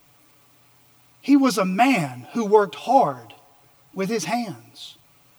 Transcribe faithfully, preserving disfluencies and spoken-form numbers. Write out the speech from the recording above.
He was a man who worked hard with his hands.